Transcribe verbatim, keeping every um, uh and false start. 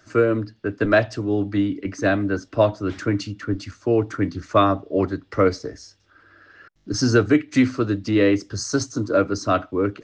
confirmed that the matter will be examined as part of the twenty twenty-four twenty-five audit process. This is a victory for the D A's persistent oversight work